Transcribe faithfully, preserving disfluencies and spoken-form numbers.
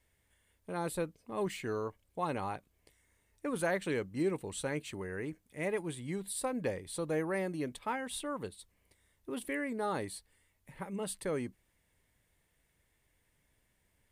And I said, oh sure, why not? It was actually a beautiful sanctuary, and it was Youth Sunday, so they ran the entire service. It was very nice. I must tell you,